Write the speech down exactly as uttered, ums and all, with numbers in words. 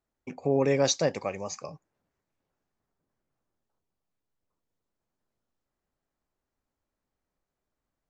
これがしたいとかありますか？